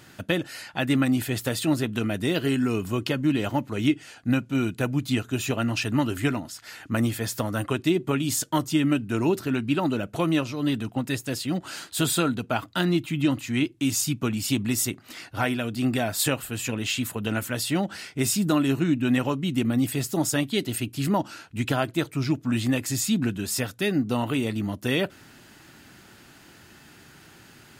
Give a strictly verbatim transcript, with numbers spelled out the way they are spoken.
Appel à des manifestations hebdomadaires et le vocabulaire employé ne peut aboutir que sur un enchaînement de violences. Manifestants d'un côté, police anti-émeute de l'autre et le bilan de la première journée de contestation se solde par un étudiant tué et six policiers blessés. Raila Odinga surfe sur les chiffres de l'inflation et si dans les rues de Nairobi des manifestants s'inquiètent effectivement du caractère toujours plus inaccessible de certaines denrées alimentaires,